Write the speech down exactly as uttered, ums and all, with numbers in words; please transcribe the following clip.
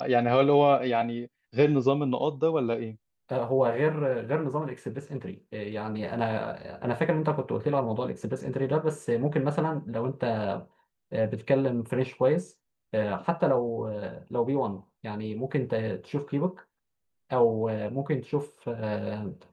يعني هل هو يعني غير نظام النقاط ده ولا ايه؟ آه، هو غير غير نظام الاكسبريس انتري. آه، يعني انا انا فاكر ان انت كنت قلت لي على موضوع الاكسبريس انتري ده، بس ممكن مثلا لو انت آه، بتتكلم فرنش كويس، آه، حتى لو آه، لو بي واحد، يعني ممكن ت- تشوف كيبك، او آه، ممكن تشوف